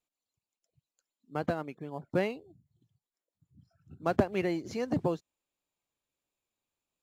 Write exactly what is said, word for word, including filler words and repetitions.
Matan a mi Queen of Pain. Matan, mira, siguiente post.